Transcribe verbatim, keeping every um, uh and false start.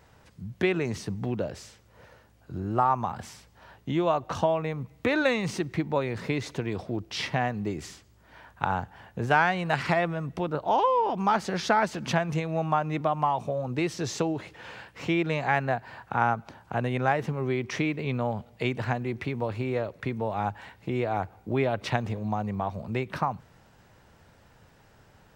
billions Buddhas, lamas. You are calling billions of people in history who chant this. Uh, then in heaven, Buddha, oh, Master Sha is chanting Om Mani Padme Hum. This is so healing and uh, uh, and enlightenment retreat. You know, eight hundred people here. People are here. We are chanting Om Mani Padme Hum. They come.